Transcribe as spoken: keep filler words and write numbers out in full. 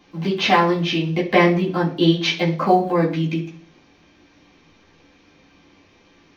Be challenging depending on age and comorbidity.